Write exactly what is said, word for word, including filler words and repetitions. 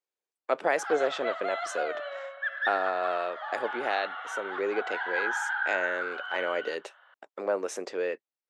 a prized possession of an episode. Uh, I hope you had some really good takeaways, and I know I did. I'm going to listen to it